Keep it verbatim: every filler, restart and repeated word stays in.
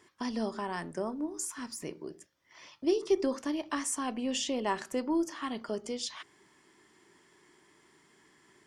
و لاغرندام و سبزه بود. وی که دختری عصبی و شلخته بود، حرکاتش